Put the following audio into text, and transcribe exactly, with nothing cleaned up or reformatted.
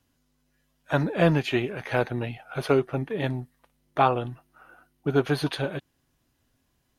An Energy Academy has opened in Ballen with a visitor education.